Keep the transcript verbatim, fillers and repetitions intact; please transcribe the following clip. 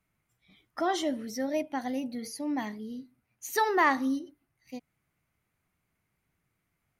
Quand je vous aurai parlé de son mari… Son mari ?